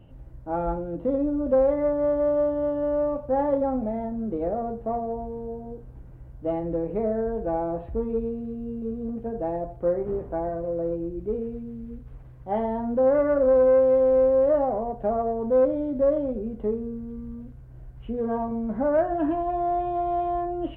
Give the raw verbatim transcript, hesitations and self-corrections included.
Unto death the young men did fall, then to hear the screams of that pretty fair lady, and her little baby too. She wrung her hands